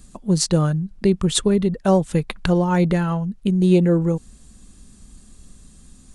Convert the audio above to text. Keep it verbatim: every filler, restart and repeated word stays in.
What was done, they persuaded Elphick to lie down in the inner room.